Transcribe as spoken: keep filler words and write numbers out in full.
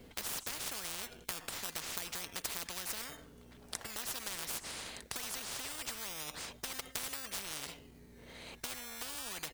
especially for the hydrate metabolism. Muscle mass plays a huge role in energy, in mood,